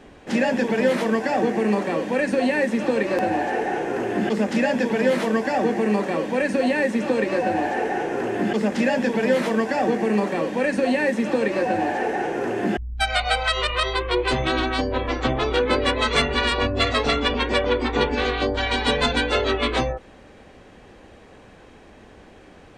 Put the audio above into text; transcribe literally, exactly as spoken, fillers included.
Aspirantes perdieron por nocaut. Fue por nocaut. Por eso ya es histórica esta noche. Los aspirantes perdieron por nocaut. Fue por nocaut. Por eso ya es histórica esta noche. Los aspirantes perdieron por nocaut. Fue por nocaut. Por eso ya es histórica esta noche.